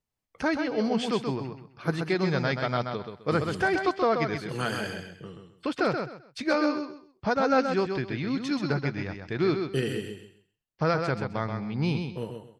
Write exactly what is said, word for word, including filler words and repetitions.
対に面白く弾けるんじゃないかなと、私、期待しとったわけですよ。はいはいはい、うん、そしたら、違うパララジオって言って、YouTube だけでやってる、パラちゃんの番組に、